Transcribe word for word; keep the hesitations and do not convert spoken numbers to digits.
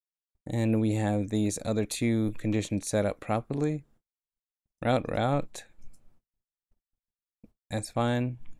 And we have these other two conditions set up properly. Route, route. That's fine.